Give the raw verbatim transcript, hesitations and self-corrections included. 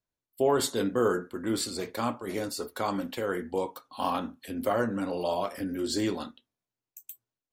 Forrest and Bird produces a comprehensive commentary book on environmental law in New Zealand.